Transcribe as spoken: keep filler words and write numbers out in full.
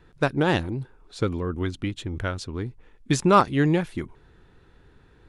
"That man," said Lord Wisbeach impassively, "is not your nephew."